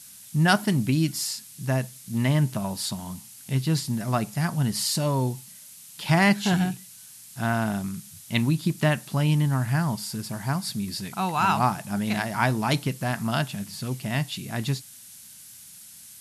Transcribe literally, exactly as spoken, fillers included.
nothing beats that Nanthal song. It just, like, that one is so catchy. Uh-huh. Um, and we keep that playing in our house as our house music. Oh, wow. A lot. I mean, okay. I, I like it that much. It's so catchy. I just,